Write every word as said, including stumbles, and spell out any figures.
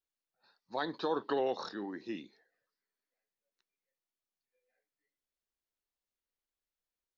Faint o'r gloch yw hi?